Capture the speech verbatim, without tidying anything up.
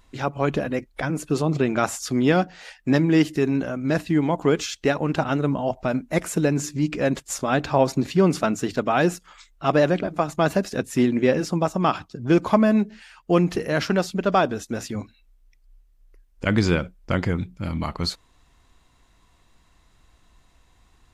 Ich habe heute einen ganz besonderen Gast zu mir, nämlich den äh, Matthew Mockridge, der unter anderem auch beim Excellence Weekend zwanzig vierundzwanzig dabei ist. Aber er wird einfach mal selbst erzählen, wer er ist und was er macht. Willkommen und äh, schön, dass du mit dabei bist, Matthew. Danke sehr. Danke, äh, Markus.